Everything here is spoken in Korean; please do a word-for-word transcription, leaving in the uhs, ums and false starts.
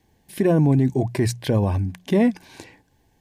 필하모닉 오케스트라와 함께